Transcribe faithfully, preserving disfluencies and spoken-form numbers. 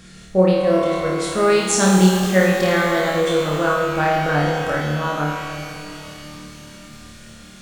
Forty villages were destroyed, some being carried down and others overwhelmed by mud and burning lava.